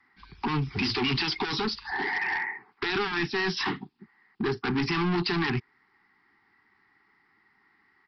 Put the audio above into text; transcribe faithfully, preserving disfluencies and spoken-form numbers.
conquistó muchas cosas, pero a veces desperdiciamos mucha energía